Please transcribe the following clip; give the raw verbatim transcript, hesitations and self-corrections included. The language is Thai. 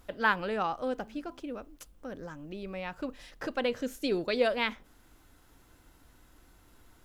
เปิดหลังเลยเหรอเออแต่พี่ก็คิดว่าเปิดหลังดีไหมอะคือคือประเด็นคือสิวก็เยอะไง